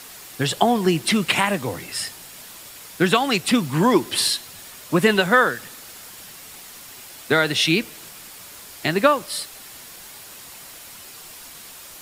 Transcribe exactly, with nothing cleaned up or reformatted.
There's only two categories. There's only two groups within the herd. There are the sheep and the goats.